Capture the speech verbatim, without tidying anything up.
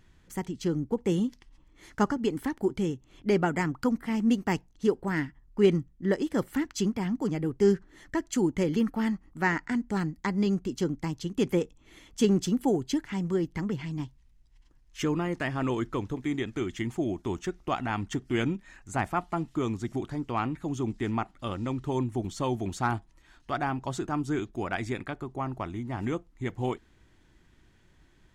ra thị trường quốc tế. Có các biện pháp cụ thể để bảo đảm công khai, minh bạch, hiệu quả, quyền, lợi ích hợp pháp chính đáng của nhà đầu tư, các chủ thể liên quan và an toàn an ninh thị trường tài chính tiền tệ, trình Chính phủ trước hai mươi tháng mười hai này. Chiều nay tại Hà Nội, Cổng Thông tin Điện tử Chính phủ tổ chức tọa đàm trực tuyến giải pháp tăng cường dịch vụ thanh toán không dùng tiền mặt ở nông thôn, vùng sâu, vùng xa. Tọa đàm có sự tham dự của đại diện các cơ quan quản lý nhà nước, hiệp hội,